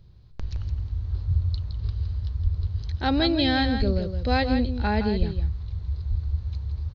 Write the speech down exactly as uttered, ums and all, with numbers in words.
А мы не ангелы, парень Ария.